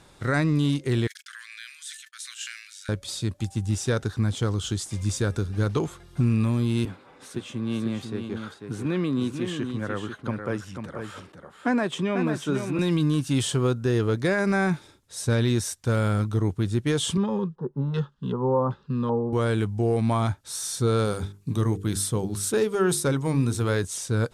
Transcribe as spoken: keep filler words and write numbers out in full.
Ранней электронной музыки послушаем записи пятидесятых, начала шестидесятых годов, ну и сочинения всяких знаменитейших мировых композиторов. А начнем мы со знаменитейшего Дэйва Гана, солиста группы Depeche Mode, и его нового альбома с группой Soul Savers. Альбом называется